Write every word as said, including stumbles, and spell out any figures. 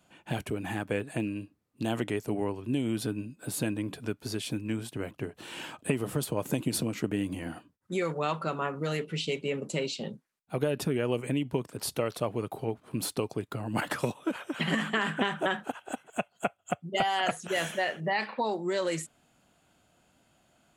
have to inhabit and navigate the world of news and ascending to the position of news director. Ava, first of all, thank you so much for being here. You're welcome. I really appreciate the invitation. I've got to tell you, I love any book that starts off with a quote from Stokely Carmichael. Yes, yes, that, that quote really